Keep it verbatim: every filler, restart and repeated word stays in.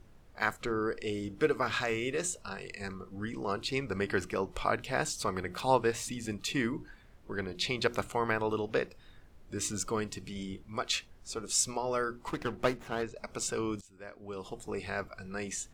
After a bit of a hiatus, I am relaunching the Makers Guild podcast, so I'm going to call this Season two. We're going to change up the format a little bit. This is going to be much sort of smaller, quicker, bite-sized episodes that will hopefully have a nice